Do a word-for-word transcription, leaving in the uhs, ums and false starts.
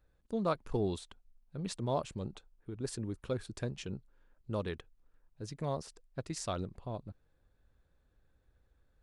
Thorndyke paused, and Mister Marchmont, who had listened with close attention, nodded as he glanced at his silent partner.